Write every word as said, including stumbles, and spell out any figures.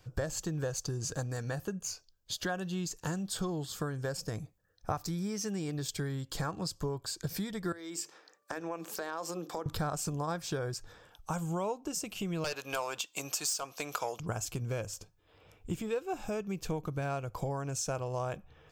Best Investors and Their Methods, Strategies and Tools for Investing. After years in the industry, countless books, a few degrees, and one thousand podcasts and live shows, I've rolled this accumulated knowledge into something called Rask Invest. If you've ever heard me talk about a core and a satellite,